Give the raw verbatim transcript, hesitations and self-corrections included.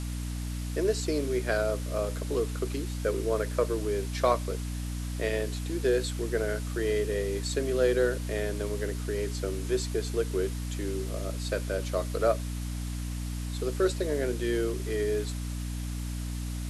In this scene we have a couple of cookies that we want to cover with chocolate, and to do this we're going to create a simulator, and then we're going to create some viscous liquid to uh, set that chocolate up. So the first thing I'm going to do is